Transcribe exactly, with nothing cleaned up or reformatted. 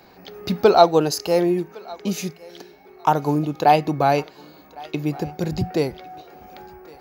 People are gonna scam you if you are going to try to buy with a predicted